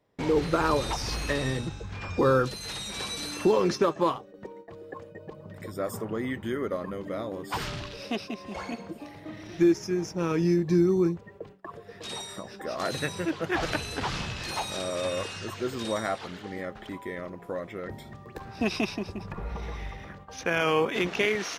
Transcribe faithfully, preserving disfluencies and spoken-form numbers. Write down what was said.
Novalis, and we're blowing stuff up. Because that's the way you do it on Novalis. This is how you do it. Oh god. uh, this, this is what happens when you have P K on a project. So, in case